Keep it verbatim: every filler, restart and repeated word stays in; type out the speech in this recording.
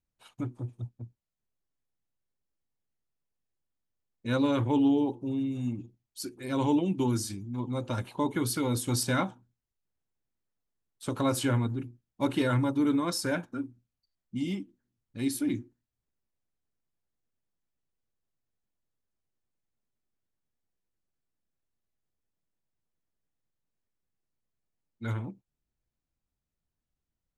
Ela rolou um. Ela rolou um doze no, no ataque. Qual que é o seu, a sua C A? Sua classe de armadura? Ok, a armadura não acerta. E é isso aí. Aham.